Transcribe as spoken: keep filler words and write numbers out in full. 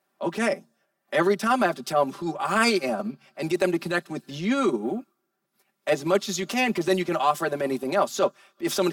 Okay, every time I have to tell them who I am and get them to connect with you as much as you can, because then you can offer them anything else. So if someone